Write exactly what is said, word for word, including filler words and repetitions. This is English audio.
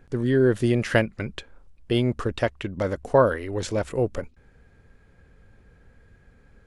The rear of the entrapment, being protected by the quarry, was left open.